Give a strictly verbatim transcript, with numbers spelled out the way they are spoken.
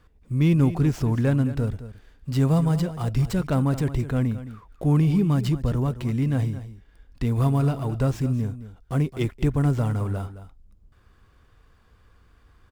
मी नोकरी सोडल्यानंतर जेव्हा माझ्या आधीच्या कामाच्या ठिकाणी कोणीही माझी पर्वा केली नाही, तेव्हा मला औदासिन्य आणि एकटेपणा जाणवला.